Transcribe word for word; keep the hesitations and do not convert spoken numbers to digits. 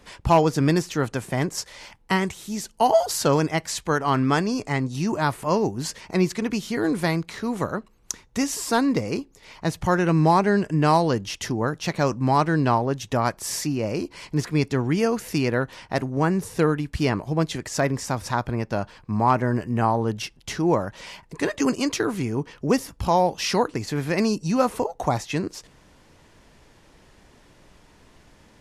Paul was a minister of defense, and he's also an expert on money and U F Os, and he's going to be here in Vancouver this Sunday as part of a Modern Knowledge tour. Check out modern knowledge dot c a, and it's going to be at the Rio Theatre at one thirty p.m. A whole bunch of exciting stuff is happening at the Modern Knowledge tour. I'm going to do an interview with Paul shortly, so if you have any U F O questions,